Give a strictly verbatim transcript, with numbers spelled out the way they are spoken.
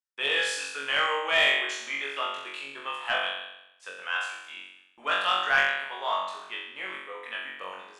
"This is the narrow way which leadeth unto the kingdom of heaven," said the Master Thief, who went on dragging him along till he had nearly broken every bone in his